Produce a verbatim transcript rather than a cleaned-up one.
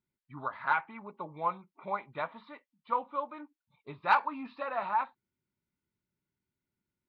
You were happy with the one-point deficit, Joe Philbin? Is that what you said at half?